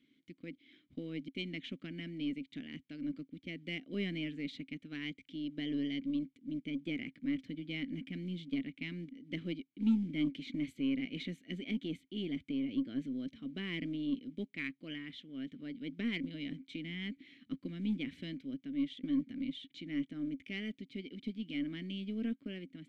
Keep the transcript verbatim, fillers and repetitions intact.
Hogy, hogy tényleg sokan nem nézik családtagnak a kutyát, de olyan érzéseket vált ki belőled, mint, mint egy gyerek, mert hogy ugye nekem nincs gyerekem, de hogy minden kis neszére, és ez, ez egész életére igaz volt. Ha bármi bokákolás volt, vagy, vagy bármi olyat csinált, akkor már mindjárt fönt voltam, és mentem, és csináltam, amit kellett, úgyhogy, úgyhogy igen, már négy órakor levittem a